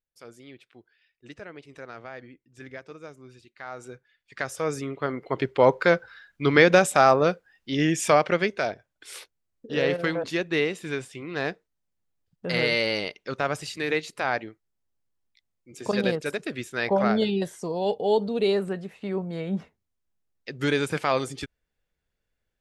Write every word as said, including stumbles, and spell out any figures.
sozinho, tipo, literalmente entrar na vibe, desligar todas as luzes de casa, ficar sozinho com a, com a pipoca no meio da sala e só aproveitar. E aí foi um É, dia desses, assim, né? aham. É, eu tava assistindo Hereditário. Não sei se você já deve, já Conheço. deve ter visto, né? Claro. Conheço. Ô, ô dureza de filme, hein? Dureza você fala no sentido.